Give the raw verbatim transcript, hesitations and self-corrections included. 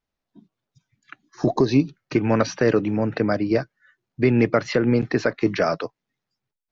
Fu così che il monastero di Monte Maria venne parzialmente saccheggiato.